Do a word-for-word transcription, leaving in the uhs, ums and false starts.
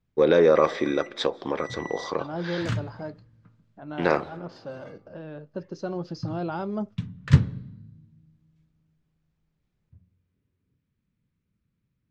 ولا يرى في اللابتوب مرة انا أخرى. عايز اقول لك على حاجه. نعم. انا انا في آه، ثالثه ثانوي في الثانويه العامه.